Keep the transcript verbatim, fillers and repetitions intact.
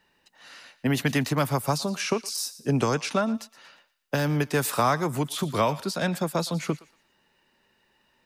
nämlich mit dem Thema Verfassungsschutz in Deutschland, äh, mit der Frage, wozu braucht es einen Verfassungsschutz?